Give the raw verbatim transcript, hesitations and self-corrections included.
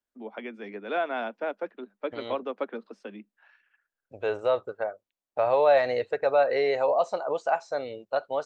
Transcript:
وحاجات زي كده. لا انا فا- فاكر فاكر الحوار امم ده، فاكر القصه دي. بالظبط فعلا. فهو يعني الفكره بقى ايه، هو اصلا بص احسن ثلاث مواسم